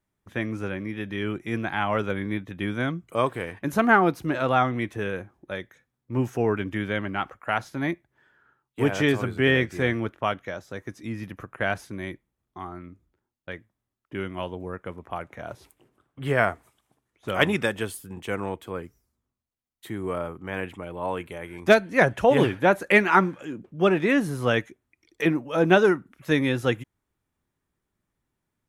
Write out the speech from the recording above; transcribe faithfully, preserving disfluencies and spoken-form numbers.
things that I need to do in the hour that I need to do them. Okay. And somehow it's allowing me to like move forward and do them and not procrastinate, yeah, which is a big a thing with podcasts. Like it's easy to procrastinate on like doing all the work of a podcast. Yeah. So I need that just in general to like to uh, manage my lollygagging. That yeah, totally. Yeah. That's and I'm what it is is like and another thing is like